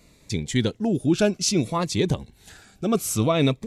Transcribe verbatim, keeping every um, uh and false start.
景区的麓湖山杏花节等。那么此外呢，